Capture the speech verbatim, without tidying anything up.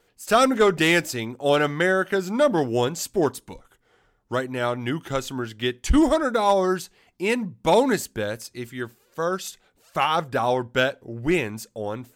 It's time to go dancing on America's number one sportsbook. Right now, new customers get two hundred dollars in bonus bets if your first five dollar bet wins on